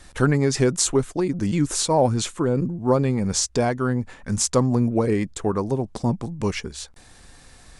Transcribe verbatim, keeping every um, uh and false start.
Turning his head swiftly, the youth saw his friend running in a staggering and stumbling way toward a little clump of bushes.